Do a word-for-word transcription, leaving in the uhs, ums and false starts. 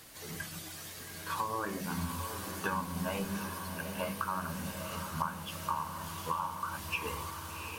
Tourism dominates the economy of much of our country.